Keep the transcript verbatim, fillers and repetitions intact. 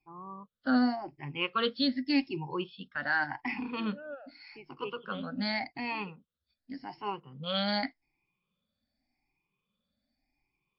うん。だね。これチーズケーキも美味しいから。うん。そことかもね。うん。良さそうだね。